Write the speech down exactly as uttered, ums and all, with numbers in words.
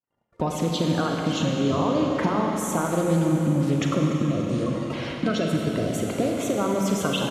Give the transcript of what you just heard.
posvećen električnoj violi kao savremenom muzičkom mediju. Do šesnaest i pedeset pet se vama su Saša